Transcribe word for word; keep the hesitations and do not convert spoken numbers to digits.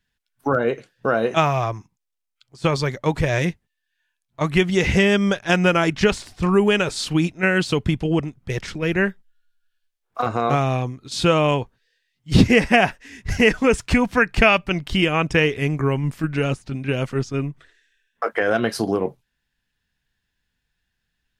Right, right. Um, so I was like, okay, I'll give you him, and then I just threw in a sweetener so people wouldn't bitch later. Uh-huh. Um, so, yeah, it was Cooper Kupp and Keontae Ingram for Justin Jefferson. Okay, that makes a little...